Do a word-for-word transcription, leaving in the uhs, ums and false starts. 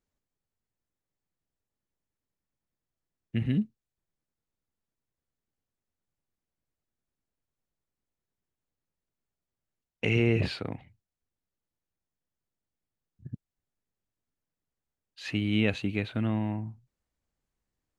Ujú. Eso. Sí, así que eso no.